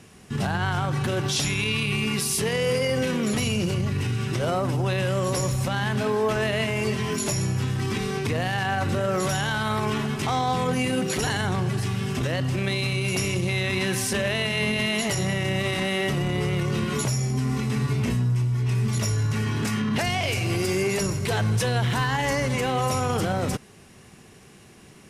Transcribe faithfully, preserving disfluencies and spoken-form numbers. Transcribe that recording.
How could she say to me, love will find a way? Gather round, all you clowns, let me hear you say. Hey, you've got to hide your love.